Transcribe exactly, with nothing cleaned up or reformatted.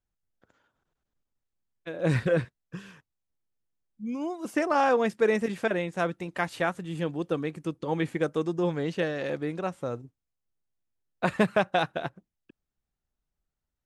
Não, sei lá, é uma experiência diferente, sabe? Tem cachaça de jambu também que tu toma e fica todo dormente, é, é bem engraçado.